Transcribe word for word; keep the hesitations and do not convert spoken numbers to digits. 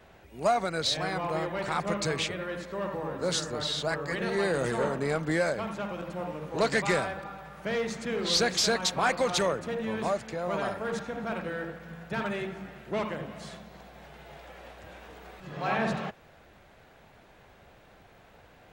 eleven is slam dunk competition. This is the second year here in the N B A. Look again. six six Michael Jordan from North Carolina. First competitor, Dominique Wilkins. Last